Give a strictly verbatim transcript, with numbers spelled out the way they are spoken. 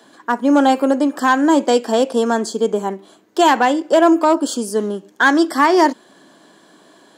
আপনি মনে হয় কোনোদিন খান নাই, তাই খায়ে খেয়ে মানসিরে দেখান। কে ভাই এরম কও কিসির জন্য? আমি খাই আর